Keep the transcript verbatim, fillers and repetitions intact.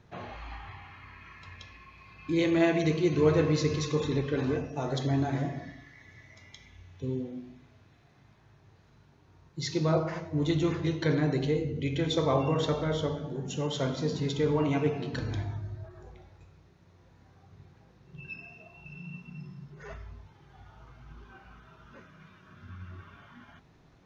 ये मैं अभी देखिए दो हज़ार बीस इक्कीस को सिलेक्ट कर लिया, अगस्त महीना है। तो इसके बाद मुझे जो क्लिक करना है, देखिए details of outdoor suppliers of goods और सर्विसेज जीएसटी वन, यहाँ पे क्लिक करना है।